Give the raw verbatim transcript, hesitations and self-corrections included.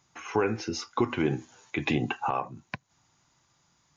Francis Godwin gedient haben.